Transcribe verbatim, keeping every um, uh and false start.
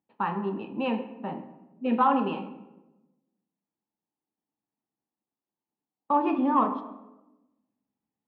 团里面，面粉面包里面。哦，这挺好吃。